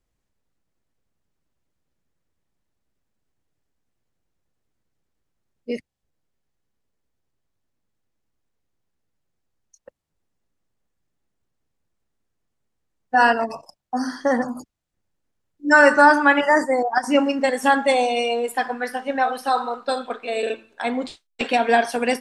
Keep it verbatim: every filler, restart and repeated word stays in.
Sí, claro. No, de todas maneras, eh, ha sido muy interesante esta conversación, me ha gustado un montón porque hay mucho que hablar sobre esto.